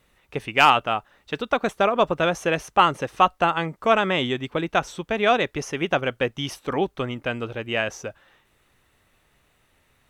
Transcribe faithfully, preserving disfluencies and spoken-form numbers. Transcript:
Che figata! Cioè tutta questa roba poteva essere espansa e fatta ancora meglio, di qualità superiore, e P S Vita avrebbe distrutto Nintendo tre D S.